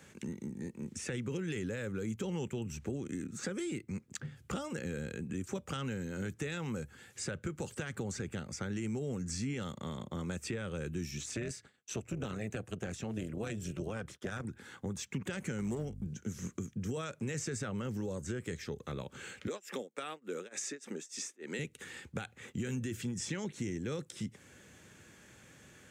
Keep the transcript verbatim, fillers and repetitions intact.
ça y brûle les lèvres, là. Il tourne autour du pot. Vous savez, prendre euh, des fois prendre un, un terme, ça peut porter à conséquence. Hein. Les mots, on le dit en, en, en matière de justice, surtout dans l'interprétation des lois et du droit applicable. On dit tout le temps qu'un mot doit nécessairement vouloir dire quelque chose. Alors, lorsqu'on parle de racisme systémique, ben, il y a une définition qui est là, qui